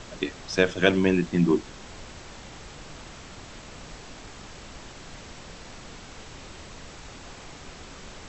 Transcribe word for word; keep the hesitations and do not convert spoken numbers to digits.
سافر غالبا من الاثنين دول.